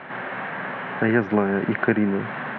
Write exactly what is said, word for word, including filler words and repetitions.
а я злая и карина